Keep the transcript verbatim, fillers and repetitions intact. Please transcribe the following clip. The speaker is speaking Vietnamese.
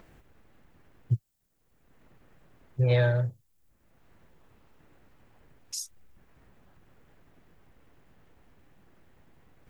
Nghe